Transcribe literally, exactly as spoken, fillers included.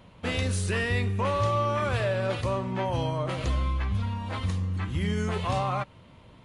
Sing forevermore. You are